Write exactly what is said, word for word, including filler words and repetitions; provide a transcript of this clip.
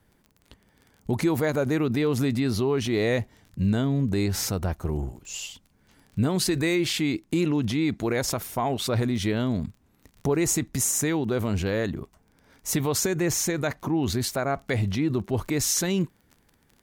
O que o verdadeiro Deus lhe diz hoje é: não desça da cruz. Não se deixe iludir por essa falsa religião, por esse pseudo-evangelho. Se você descer da cruz, estará perdido, porque sem